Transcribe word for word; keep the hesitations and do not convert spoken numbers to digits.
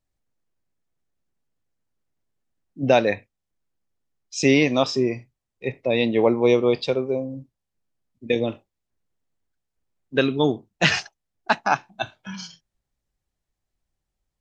Dale. Sí, no, sí. Está bien, yo igual voy a aprovechar de, de- del Go.